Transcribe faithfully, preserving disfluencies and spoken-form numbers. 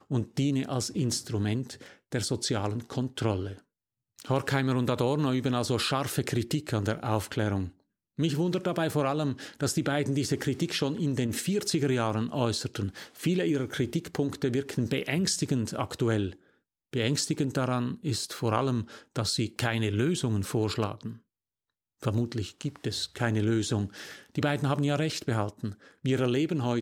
und diene als Instrument der sozialen Kontrolle. Horkheimer und Adorno üben also scharfe Kritik an der Aufklärung. Mich wundert dabei vor allem, dass die beiden diese Kritik schon in den vierziger Jahren äußerten. Viele ihrer Kritikpunkte wirken beängstigend aktuell. Beängstigend daran ist vor allem, dass sie keine Lösungen vorschlagen. Vermutlich gibt es keine Lösung. Die beiden haben ja recht behalten. Wir erleben heute